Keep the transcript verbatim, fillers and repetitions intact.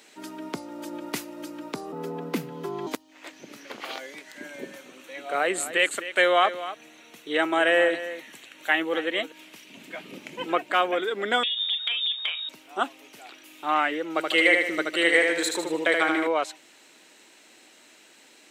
guys देख सकते हो आप, ये हमारे कहीं बोल रही है मक्का बोल मुन्ना हाँ हाँ ये मक्के के मक्के के जिसको भुट्टा खाने वो आ